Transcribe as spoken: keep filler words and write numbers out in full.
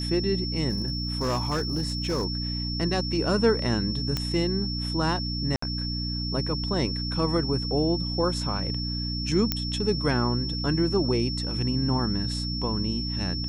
fitted in for a heartless joke, and at the other end the thin, flat neck, like a plank covered with old horsehide, drooped to the ground under the weight of an enormous, bony head.